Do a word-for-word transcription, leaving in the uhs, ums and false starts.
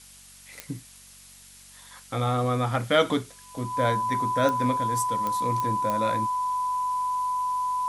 انا انا حرفيا كنت كنت قد كنت قد ماكاليستر، بس قلت انت لا انت